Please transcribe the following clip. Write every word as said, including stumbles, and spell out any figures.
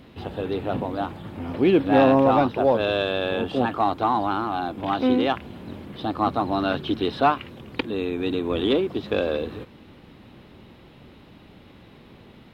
Ça fait déjà combien? Oui, depuis ben, vingt-trois. Ça fait cinquante ans, hein, pour ainsi dire. cinquante ans qu'on a quitté ça, les, les voiliers, puisque